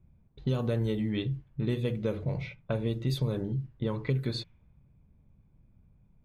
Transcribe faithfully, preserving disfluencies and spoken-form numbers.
Pierre-Daniel Huet, l'évêque d'Avranches, avait été son ami, et en quelque sorte